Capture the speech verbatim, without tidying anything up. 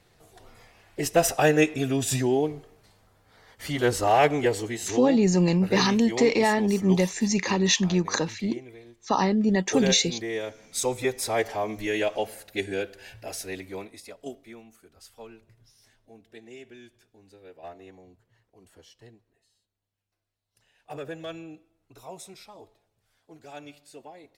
Ist das eine Illusion? Viele sagen ja sowieso. Vorlesungen behandelte er neben der physikalischen Geographie vor allem die Naturgeschichte. In der Sowjetzeit haben wir ja oft gehört, dass Religion ist ja Opium für das Volk und benebelt unsere Wahrnehmung und Verständnis. Aber wenn man draußen schaut und gar nicht so weit